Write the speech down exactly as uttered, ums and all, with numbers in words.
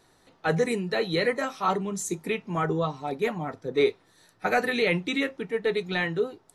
ಅದರಿಂದ ಎರಡು hormone secret ಮಾಡುವ ಹಾಗೆ ಮಾಡ್ತದೆ. ಹಾಗಾದ್ರೆ ಇಲ್ಲಿ ಆಂಟೀರಿಯರ್ ಪಿಟ್ಯೂಟರಿ ಗ್ಲ್ಯಾಂಡ್